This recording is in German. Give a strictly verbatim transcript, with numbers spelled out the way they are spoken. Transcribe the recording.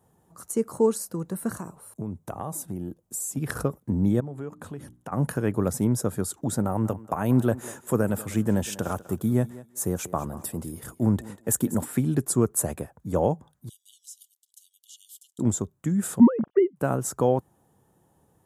Aktienkurs durch den Verkauf. Und das will sicher niemand wirklich. Danke Regula Simsa fürs Auseinanderbeindeln von diesen verschiedenen Strategien. Sehr spannend, finde ich. Und es gibt noch viel dazu zu sagen. Ja, umso tiefer es geht,